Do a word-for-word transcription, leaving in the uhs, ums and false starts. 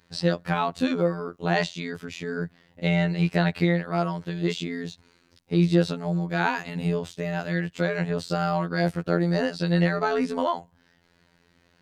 has helped Kyle too, or last year for sure. And he kind of carrying it right on through this year's. He's just a normal guy, and he'll stand out there to trailer, and he'll sign autographs for thirty minutes, and then everybody leaves him alone.